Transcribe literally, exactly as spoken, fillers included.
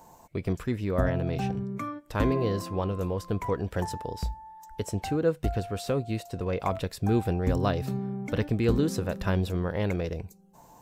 We can preview our animation. Timing is one of the most important principles. It's intuitive because we're so used to the way objects move in real life, but it can be elusive at times when we're animating.